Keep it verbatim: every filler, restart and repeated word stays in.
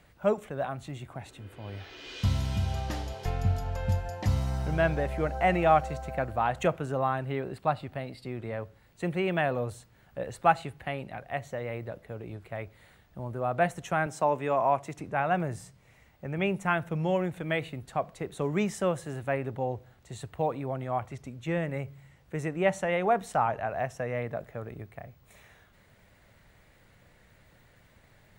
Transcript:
Hopefully that answers your question for you. Remember, if you want any artistic advice, drop us a line here at the Splashy Paint Studio. Simply email us at splashyofpaint at s a a dot co dot u k and we'll do our best to try and solve your artistic dilemmas. In the meantime, for more information, top tips or resources available to support you on your artistic journey, visit the S A A website at s a a dot co dot u k.